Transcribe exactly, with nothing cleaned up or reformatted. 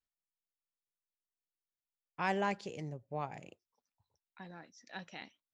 I like it in the white. I like it. Okay.